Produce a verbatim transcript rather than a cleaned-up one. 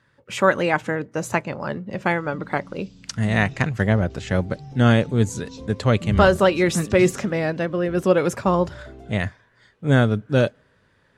shortly after the second one, if I remember correctly. Yeah, I kind of forgot about the show, but no, it was the toy came Buzz out. Buzz Lightyear Space Command, I believe is what it was called. Yeah. No, the, the